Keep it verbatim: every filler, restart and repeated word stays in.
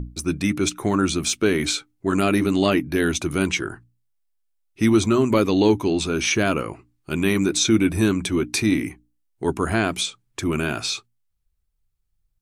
the deepest corners of space where not even light dares to venture. He was known by the locals as Shadow, a name that suited him to a T, or perhaps to an S.